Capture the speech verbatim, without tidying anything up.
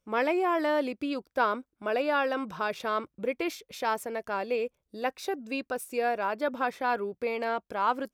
मळयाळ लिपियुक्तां मळयाळम् भाषां ब्रिटिश् शासनकाले लक्षद्वीपस्य राजभाषारूपेण प्रावृत्